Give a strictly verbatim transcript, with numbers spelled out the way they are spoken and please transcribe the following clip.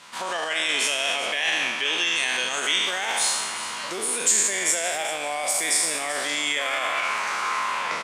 heard already it was a abandoned building and an R V perhaps. Those are the two things that happen lost, basically an R V. Uh,